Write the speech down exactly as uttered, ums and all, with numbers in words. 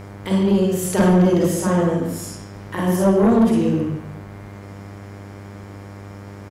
and being stunned into silence as a worldview.